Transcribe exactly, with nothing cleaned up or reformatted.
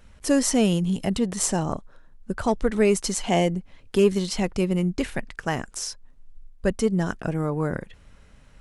So saying, he entered the cell. The culprit raised his head, gave the detective an indifferent glance, but did not utter a word.